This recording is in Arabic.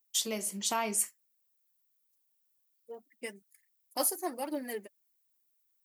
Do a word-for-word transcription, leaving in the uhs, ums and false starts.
مش لازم، مش عايزة. بالضبط كده. خاصةً برضه إن الب